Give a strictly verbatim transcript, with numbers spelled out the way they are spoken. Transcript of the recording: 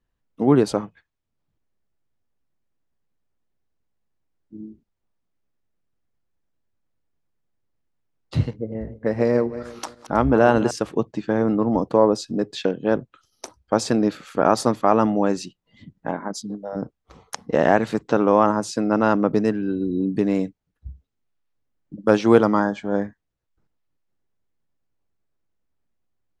قول يا صاحبي. هاو. يا عم لا، انا لسه في اوضتي، فاهم؟ النور مقطوع بس النت شغال. حاسس اني في اصلا في عالم موازي. يعني حاسس ان أنا- يعني عارف انت اللي هو انا حاسس ان انا ما بين البنين. بجولة معايا شوية.